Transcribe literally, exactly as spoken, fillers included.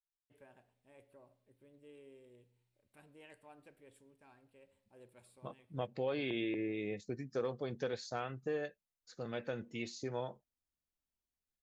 per, ecco, e quindi per dire quanto è piaciuta anche alle Ma, persone ma qui. poi, se ti interrompo, interessante, secondo me tantissimo,